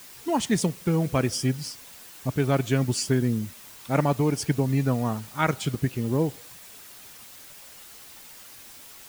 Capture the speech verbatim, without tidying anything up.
Não acho que eles são tão parecidos, apesar de ambos serem armadores que dominam a arte do pick and roll.